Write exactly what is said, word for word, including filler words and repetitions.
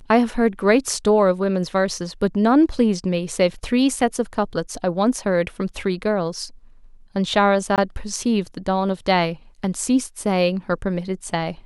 I have heard great store of women's verses, but none pleased me save three sets of couplets I once heard from three girls. And Shahrazad perceived the dawn of day, and ceased saying her permitted say.